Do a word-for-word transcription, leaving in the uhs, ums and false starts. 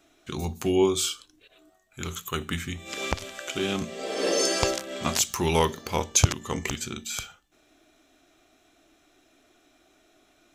Bit of a pose. He looks quite beefy. Claim. That's prologue part two completed.